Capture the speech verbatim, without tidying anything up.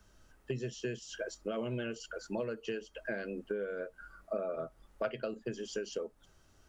physicists, astronomers, cosmologists, and uh, uh, particle physicists. So